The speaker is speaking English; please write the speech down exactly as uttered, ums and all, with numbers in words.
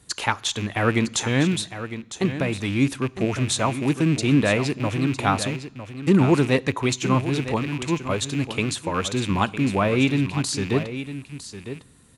couched in arrogant terms, and bade the youth report himself within ten days at Nottingham Castle, in order that the question of his appointment to a post in the King's Foresters might be weighed and considered.